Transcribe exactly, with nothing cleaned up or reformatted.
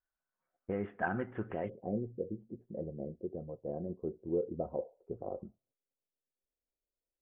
Er ist damit zugleich eines der wichtigsten Elemente der modernen Kultur überhaupt geworden.